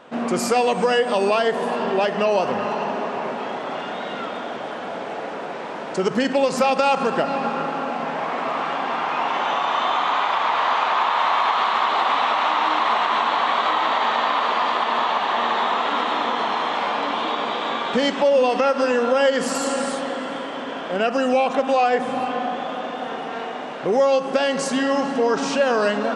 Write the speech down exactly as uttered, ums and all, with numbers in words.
to celebrate a life like no other. To the people of South Africa, people of every race and every walk of life, the world thanks you for sharing